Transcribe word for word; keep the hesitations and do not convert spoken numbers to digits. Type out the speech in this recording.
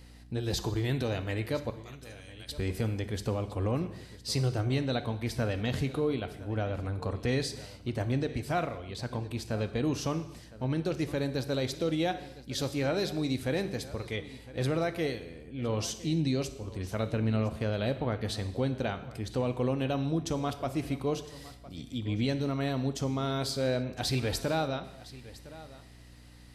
del descubrimiento de América por parte de la expedición de Cristóbal Colón, sino también de la conquista de México y la figura de Hernán Cortés, y también de Pizarro y esa conquista de Perú. Son momentos diferentes de la historia y sociedades muy diferentes, porque es verdad que los indios, por utilizar la terminología de la época que se encuentra Cristóbal Colón, eran mucho más pacíficos y, y vivían de una manera mucho más eh, asilvestrada.